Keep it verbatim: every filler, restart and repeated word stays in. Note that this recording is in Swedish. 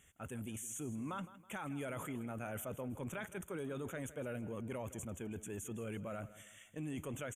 att en viss summa kan göra skillnad här. För att om kontraktet går ut, ja då kan ju spelaren gå gratis naturligtvis. Och då är det bara en ny kontrakt.